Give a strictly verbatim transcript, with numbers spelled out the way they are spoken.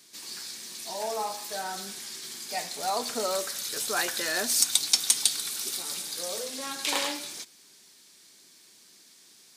All of them get well cooked, just like this. Keep on stirring that way.